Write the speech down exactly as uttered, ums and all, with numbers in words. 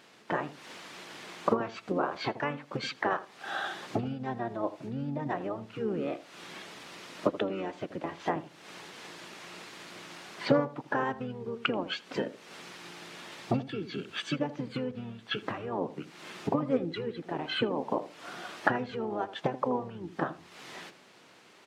会、詳しくは社会福祉課 にーななのにーななよんきゅう へお問い合わせください。ソープカービング教室、日時しちがつじゅうににち火曜日ごぜんじゅうじから正午、会場は北公民館。